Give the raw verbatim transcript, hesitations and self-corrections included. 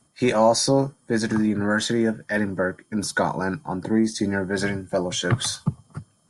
He also visited the University of Edinburgh in Scotland on three senior visiting fellowships.